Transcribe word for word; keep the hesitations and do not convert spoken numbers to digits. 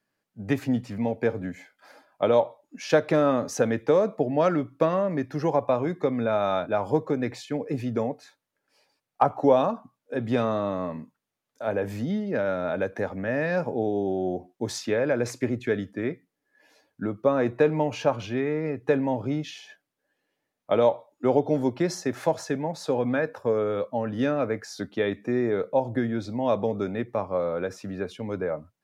définitivement perdu. Alors, chacun sa méthode. Pour moi, le pain m'est toujours apparu comme la, la reconnexion évidente. À quoi ? Eh bien, à la vie, à, à la terre-mère, au, au ciel, à la spiritualité. Le pain est tellement chargé, tellement riche. Alors, le reconvoquer, c'est forcément se remettre euh, en lien avec ce qui a été euh, orgueilleusement abandonné par euh, la civilisation moderne.